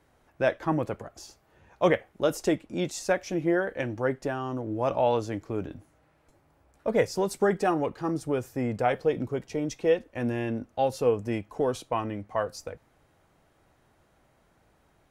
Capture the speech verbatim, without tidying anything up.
that come with a press. Okay, let's take each section here and break down what all is included. Okay, so let's break down what comes with the die plate and quick change kit, and then also the corresponding parts that